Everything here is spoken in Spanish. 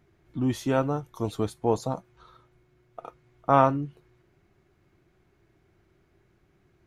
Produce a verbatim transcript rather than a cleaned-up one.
Luisiana con su esposa Ann.